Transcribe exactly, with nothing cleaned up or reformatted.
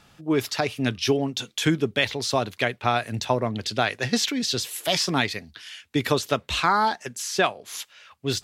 worth taking a jaunt to the battle site of Gate Pa in Tauranga today. The history is just fascinating because the pa itself was